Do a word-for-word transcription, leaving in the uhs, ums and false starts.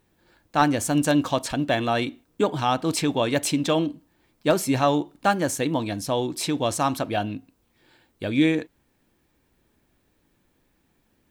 單日新增確診病例喐下都超過一千宗，有時候單日死亡人數超過三十人。由於